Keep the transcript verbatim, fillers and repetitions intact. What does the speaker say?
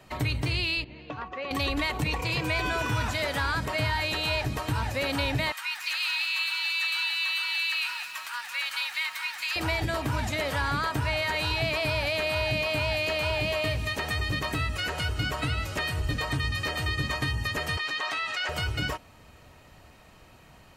पीती आपे नहीं मैं पीती मैनू गुजरा पे आईए आपे नहीं मैं पीती आपे नहीं मैं पीती मैनू गुजरा पे आईए